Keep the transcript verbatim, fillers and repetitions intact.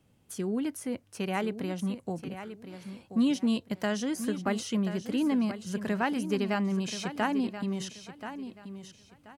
Те улицы теряли прежний облик. Нижние этажи с их большими витринами закрывались деревянными щитами и мешками.